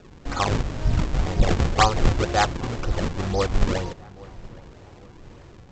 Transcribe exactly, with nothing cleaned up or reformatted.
I'll, and then probably get back to you because I'm more than willing